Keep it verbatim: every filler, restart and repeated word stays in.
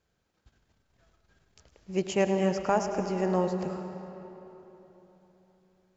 вечерняя сказка девяностых